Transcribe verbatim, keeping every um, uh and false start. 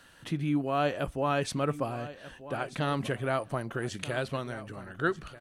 T T Y F Y Smuttify dot com. Check it out. Find Crazy Casbah on there and join our group.